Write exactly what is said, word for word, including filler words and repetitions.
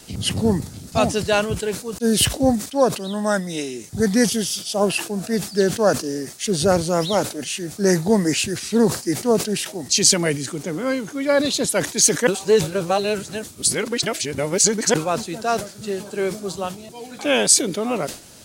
Scump. Față de anul trecut? E scump totul, numai mie. Gândiți-vă, s-au scumpit de toate, și zarzavaturi, și legume, și fructe, totul e scump. Ce să mai discutăm? Are și ăsta, câte să că... V-ați uitat ce trebuie pus la mine? Da, sunt onorat.